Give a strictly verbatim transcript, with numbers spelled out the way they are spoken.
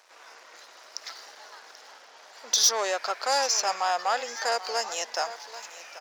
джой а какая самая маленькая планета